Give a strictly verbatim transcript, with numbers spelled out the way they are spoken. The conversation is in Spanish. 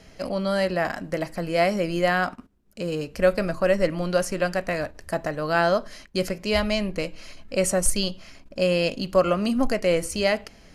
una de, la, de las calidades de vida eh, creo que mejores del mundo, así lo han cata- catalogado, y efectivamente es así. Eh, y por lo mismo que te decía,